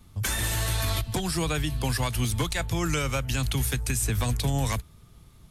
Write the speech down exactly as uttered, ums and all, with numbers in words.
Bonjour David, bonjour à tous. Bocapol va bientôt fêter ses vingt ans.